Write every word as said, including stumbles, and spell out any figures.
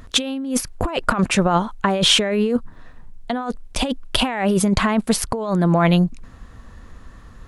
Jamie is quite comfortable, I assure you, and I'll take care he's in time for school in the morning.